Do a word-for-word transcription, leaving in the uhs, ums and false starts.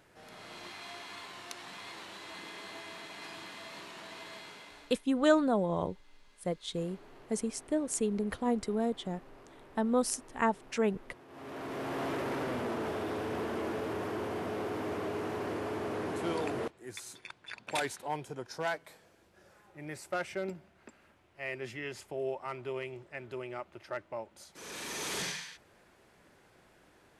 "If you will know all," said she, as he still seemed inclined to urge her, "I must have drink." The tool is placed onto the track in this fashion and is used for undoing and doing up the track bolts.